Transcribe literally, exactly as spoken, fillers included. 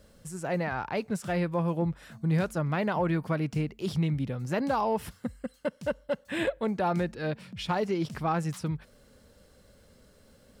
Es ist eine ereignisreiche Woche rum und ihr hört es an meiner Audioqualität. Ich nehme wieder im Sender auf und damit äh, schalte ich quasi zum